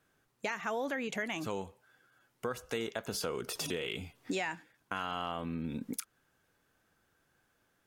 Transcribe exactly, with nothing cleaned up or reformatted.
Yeah. How old are you turning? So birthday episode today. Yeah. Um,